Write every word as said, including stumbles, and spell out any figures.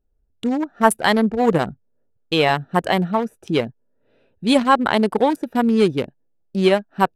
Du hast einen Bruder. Er hat ein Haustier. Wir haben eine große Familie. Ihr habt